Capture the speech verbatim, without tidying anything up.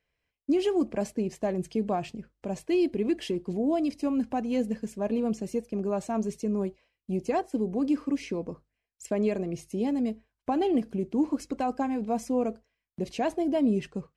Не живут простые в сталинских башнях. Простые, привыкшие к воне в темных подъездах и сварливым соседским голосам за стеной, ютятся в убогих хрущобах, с фанерными стенами, в панельных клетухах с потолками в два сорок, да в частных домишках,